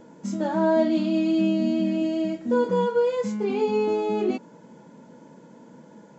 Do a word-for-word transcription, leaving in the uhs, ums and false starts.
Стали кто-то выстрелить.